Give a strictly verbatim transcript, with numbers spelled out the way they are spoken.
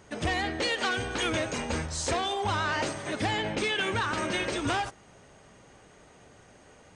You can't get under it, so wide. You can't get around it, you must.